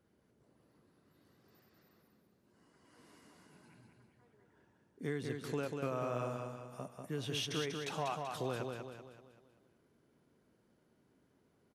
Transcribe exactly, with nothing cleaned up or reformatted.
Here's a clip, uh, uh, here's a straight talk clip.